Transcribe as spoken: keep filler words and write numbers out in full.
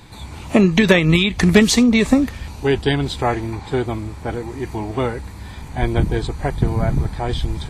And do they need convincing, do you think? We're demonstrating to them that it, it will work and that there's a practical application